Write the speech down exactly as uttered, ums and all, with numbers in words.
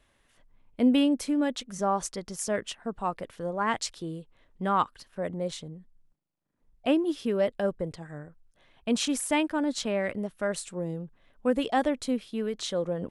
and being too much exhausted to search her pocket for the latchkey, knocked for admission. Amy Hewitt opened to her, and she sank on a chair in the first room where the other two Hewitt children